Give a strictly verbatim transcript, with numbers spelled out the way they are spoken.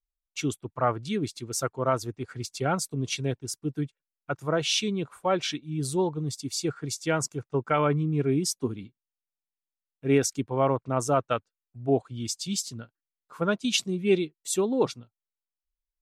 Чувство правдивости, высоко развитое христианство начинает испытывать отвращение к фальши и изолганности всех христианских толкований мира и истории. Резкий поворот назад от «Бог есть истина» к фанатичной вере «все ложно».